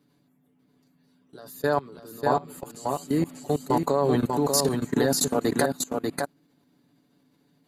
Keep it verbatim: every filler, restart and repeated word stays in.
La ferme de Noix fortifiée compte encore une tour circulaire sur les quatre sur les quatre.